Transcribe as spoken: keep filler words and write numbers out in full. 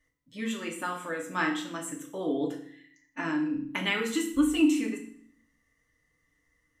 usually sell for as much unless it's old. Um, and I was just listening to this